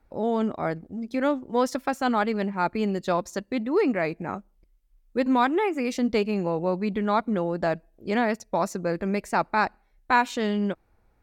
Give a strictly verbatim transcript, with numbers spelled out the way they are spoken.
own, or, you know, most of us are not even happy in the jobs that we're doing right now. With modernization taking over, we do not know that, you know, it's possible to mix our pa- passion